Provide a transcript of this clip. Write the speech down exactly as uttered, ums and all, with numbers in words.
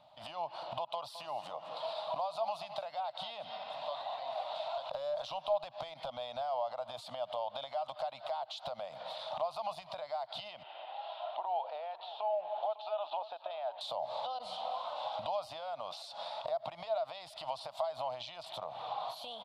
Viu, doutor Silvio? Nós vamos entregar aqui, é, junto ao DEPEN também, né? O agradecimento ao delegado Caricati também. Nós vamos entregar aqui pro Edson. Quantos anos você tem, Edson? Doze. Doze anos. É a primeira vez que você faz um registro? Sim.